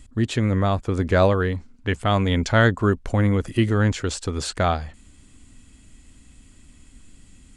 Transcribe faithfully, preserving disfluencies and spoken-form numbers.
Reaching the mouth of the gallery, they found the entire group pointing with eager interest to the sky.